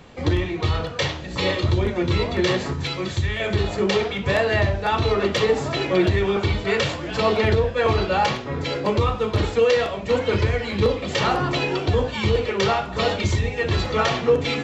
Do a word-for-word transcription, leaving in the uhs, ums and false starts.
Really, man, this getting quite ridiculous. I'm serving to Whippy Bella and that for like this. I do with me kids, so get up out of that. I'm not the Messiah, I'm just a very lucky sap. Lucky I can rap cause me singing this crap. Lucky